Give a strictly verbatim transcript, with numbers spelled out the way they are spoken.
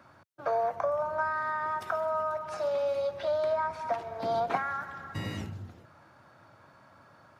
무궁화 꽃이 피었습니다.